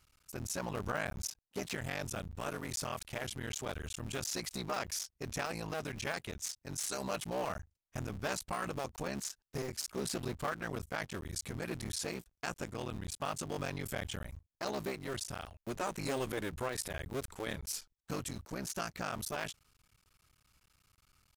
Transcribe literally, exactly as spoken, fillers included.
than similar brands. Get your hands on buttery soft cashmere sweaters from just sixty bucks, Italian leather jackets, and so much more. And the best part about Quince, they exclusively partner with factories committed to safe, ethical, and responsible manufacturing. Elevate your style without the elevated price tag with Quince. Go to quince dot com slash